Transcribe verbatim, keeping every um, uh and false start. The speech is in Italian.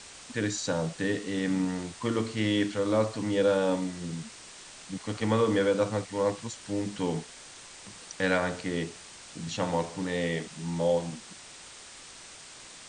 Interessante. E mh, quello che fra l'altro mi era, mh, in qualche modo mi aveva dato anche un altro spunto era anche, diciamo, alcune mo-